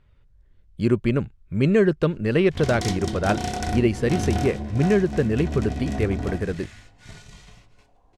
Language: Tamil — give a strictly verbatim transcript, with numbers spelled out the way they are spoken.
இருப்பினும், மின்னழுத்தம் நிலையற்றதாக இருப்பதால், இதை சரிசெய்ய மின்னழுத்த நிலைப்படுத்தி தேவைப்படுகிறது.